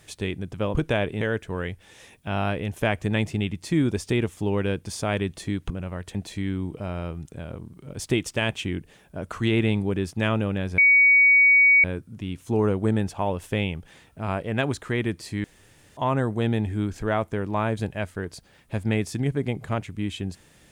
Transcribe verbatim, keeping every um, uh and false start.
state and the development put that in territory. Uh, in fact, in nineteen eighty-two, the state of Florida decided to put of our into uh, uh, a state statute uh, creating what is now known as uh, the Florida Women's Hall of Fame, uh, and that was created to honor women who, throughout their lives and efforts, have made significant contributions